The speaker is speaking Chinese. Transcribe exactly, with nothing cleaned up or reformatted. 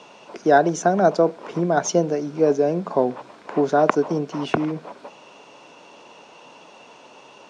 亚利桑那州皮马县的一个人口普查指定地区。